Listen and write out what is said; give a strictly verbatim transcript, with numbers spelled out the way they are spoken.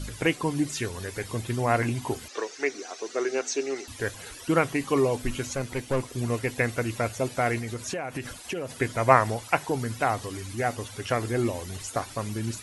precondizione per continuare l'incontro mediato dalle Nazioni Unite. Durante i colloqui c'è sempre qualcuno che tenta di far saltare i negoziati. Ce lo aspettavamo, ha commentato l'inviato speciale dell'ONU Staffan de Mistura.